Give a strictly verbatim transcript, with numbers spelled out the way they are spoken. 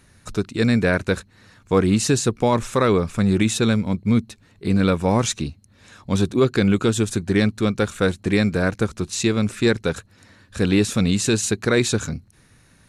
tot eenendertig, waar Jesus 'n paar vroue van Jerusalem ontmoet en hulle waarsku. Ons het ook in Lukas hoofstuk drieëntwintig vers drieëndertig tot sewenveertig gelees van Jesus se kruisiging.